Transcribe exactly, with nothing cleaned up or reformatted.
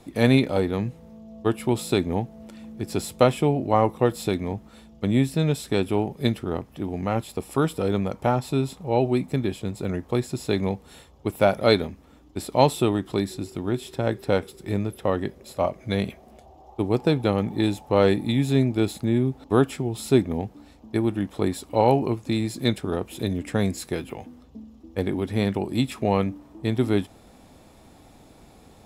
any item virtual signal. It's a special wildcard signal. When used in a schedule interrupt, it will match the first item that passes all wait conditions and replace the signal with that item. This also replaces the rich tag text in the target stop name. So what they've done is by using this new virtual signal, it would replace all of these interrupts in your train schedule, and it would handle each one individually.